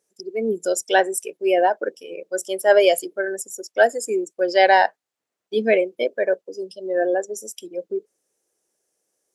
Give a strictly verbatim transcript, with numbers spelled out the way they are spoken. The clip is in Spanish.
de mis dos clases que fui a dar, porque pues quién sabe, y así fueron esas dos clases y después ya era diferente, pero pues en general las veces que yo fui